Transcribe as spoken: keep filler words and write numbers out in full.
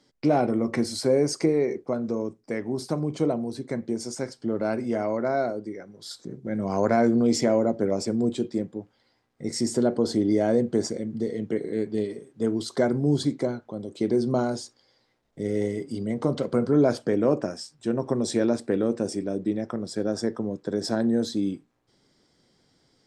Claro, lo que sucede es que cuando te gusta mucho la música empiezas a explorar y ahora, digamos, que, bueno, ahora uno dice ahora, pero hace mucho tiempo existe la posibilidad de, empezar, de, empe- eh, de- de buscar música cuando quieres más. Eh, y me encontré, por ejemplo, las pelotas. Yo no conocía las pelotas y las vine a conocer hace como tres años y